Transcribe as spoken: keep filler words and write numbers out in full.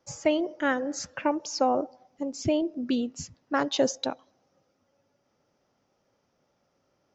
Saint Anne's, Crumpsall and Saint Bede's, Manchester.